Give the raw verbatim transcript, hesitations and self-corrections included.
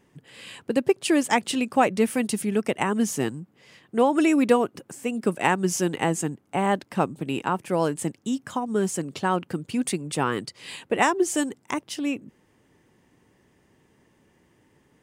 But the picture is actually quite different if you look at Amazon. Normally, we don't think of Amazon as an ad company. After all, it's an e-commerce and cloud computing giant. But Amazon actually